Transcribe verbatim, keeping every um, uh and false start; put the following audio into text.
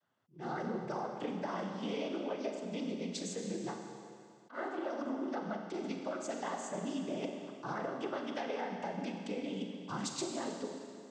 ನಾನು ಡಾಕ್ಟ್ರಿಂದ ಏನು ಒಳ್ಳೆ ಸುದ್ದಿ ನಿರೀಕ್ಷಿಸಲಿಲ್ಲ. ಆದರೆ ಅವರು ನಮ್ಮ ರಿಪೋರ್ಟ್ಸ್ ಎಲ್ಲ ಸರಿ ಇದೆ, ಆರೋಗ್ಯವಾಗಿದ್ದಾಳೆ ಅಂತ ಕೇಳಿ ಆಶ್ಚರ್ಯ ಆಯಿತು.